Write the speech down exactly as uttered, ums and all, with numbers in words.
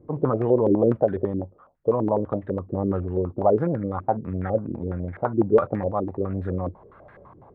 كنت مشغول والله، انت اللي فينك. قلت له والله كنت كمان مشغول. طب عايزين نحد... نعد... يعني نحدد وقت مع بعض كده وننزل نقعد.